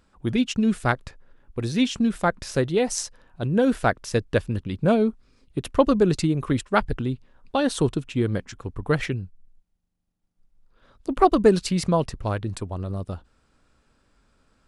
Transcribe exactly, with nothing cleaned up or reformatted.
with each new fact, but as each new fact said yes and no fact said definitely no, its probability increased rapidly by a sort of geometrical progression. The probabilities multiplied into one another.